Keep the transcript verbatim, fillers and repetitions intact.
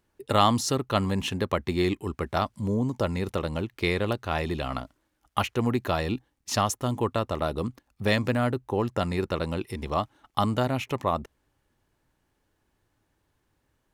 Ramsar കൺവെൻഷന്റെ പട്ടികയിൽ ഉൾപ്പെട്ട മൂന്ന് തണ്ണീർത്തടങ്ങൾ കേരള കായലിലാണ്, അഷ്ടമുടി കായൽ, ശാസ്താംകോട്ട തടാകം, വേമ്പനാട് കോൾ തണ്ണീർത്തടങ്ങൾ എന്നിവ അന്താരാഷ്ട്ര പ്രാധാന്യമുള്ള തണ്ണീർത്തടങ്ങളാണ്.